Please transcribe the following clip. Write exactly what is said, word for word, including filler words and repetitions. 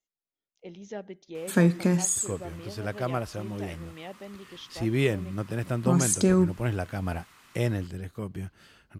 Focus. Entonces la cámara se va moviendo. Si bien no tenés tanto aumento, porque no pones la cámara en el telescopio,